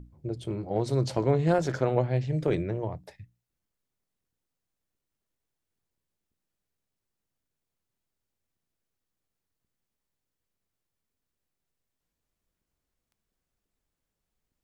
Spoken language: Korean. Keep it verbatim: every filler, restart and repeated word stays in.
근데 좀 어느 정도 적응해야지 그런 걸 할 힘도 있는 것 같아.